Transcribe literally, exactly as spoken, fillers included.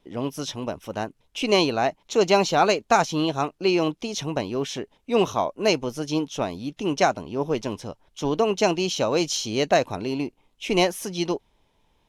融资成本负担。去年以来，浙江辖内大型银行利用低成本优势，用好内部资金转移定价等优惠政策，主动降低小微企业贷款利率。去年四季度，